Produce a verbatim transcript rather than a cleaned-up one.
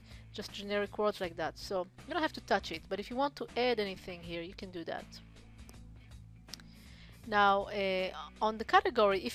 just generic words like that. So you don't have to touch it, but if you want to add anything here, you can do that. Now uh, on the category, if